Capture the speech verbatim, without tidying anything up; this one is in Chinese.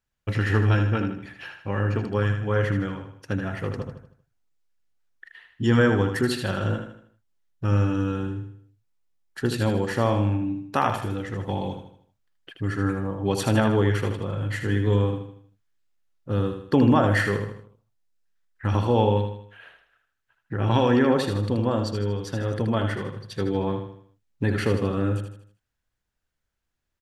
我只是问一问你，而且我也我也是没有参加社团，因为我之前，呃，之前我上大学的时候，就是我参加过一个社团，是一个呃动漫社，然后然后因为我喜欢动漫，所以我参加了动漫社，结果那个社团